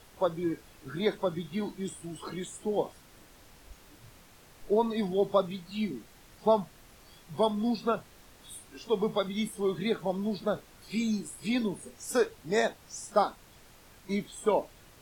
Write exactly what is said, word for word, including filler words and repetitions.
грех победил Иисус Христос. Он его победил. Вам, вам нужно, чтобы победить свой грех, вам нужно сдвинуться с места. И все.